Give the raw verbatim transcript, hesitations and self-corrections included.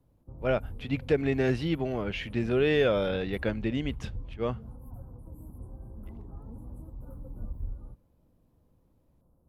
Voilà, tu dis que t'aimes les nazis, bon, euh, je suis désolé, il y a quand même des limites, tu vois.